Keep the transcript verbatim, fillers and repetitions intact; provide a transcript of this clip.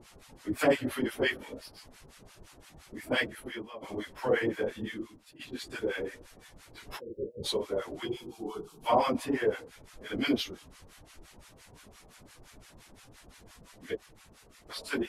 We thank you for your faithfulness. We thank you for your love, and we pray that you teach us today to pray so that we would volunteer in the ministry. To the